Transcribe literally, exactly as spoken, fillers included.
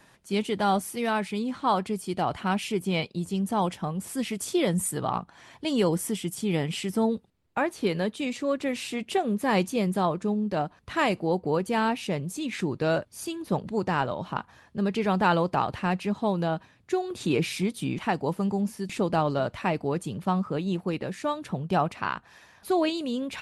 截止到四月二十一号，这起倒塌事件已经造成四十七人死亡，另有四十七人失踪。而且呢，据说这是正在建造中的泰国国家审计署的新总部大楼哈。那么这幢大楼倒塌之后呢，中铁时局泰国分公司受到了泰国警方和议会的双重调查。作为一名